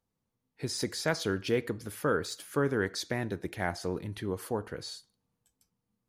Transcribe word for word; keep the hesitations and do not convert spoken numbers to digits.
His successor Jacob the First further expanded the castle into a fortress.